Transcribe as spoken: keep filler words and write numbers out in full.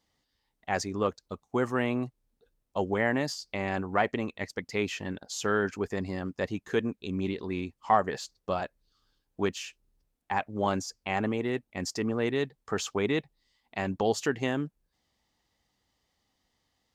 As he looked, a quivering awareness and ripening expectation surged within him that he couldn't immediately harvest, but which at once animated and stimulated, persuaded, and bolstered him